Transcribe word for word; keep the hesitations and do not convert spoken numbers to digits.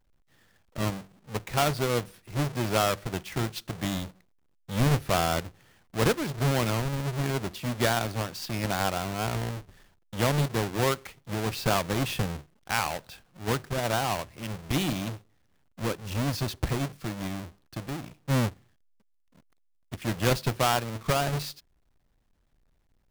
And because of his desire for the church to be unified, whatever's going on in here that you guys aren't seeing eye to eye on, y'all need to work your salvation out, work that out, and be what Jesus paid for you to be. Mm. If you're justified in Christ,